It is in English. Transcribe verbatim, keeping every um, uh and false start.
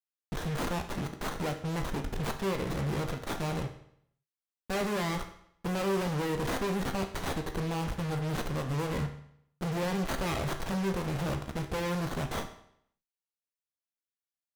sensati, like method conspirators on the other planet. Overall, the Mother One rated a thirty-five to six to Martin of Mister of the Women, and the audience stars tenderly held with their own effects.